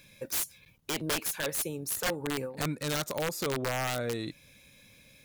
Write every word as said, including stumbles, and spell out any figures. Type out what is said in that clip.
It makes her seem so real. And and that's also why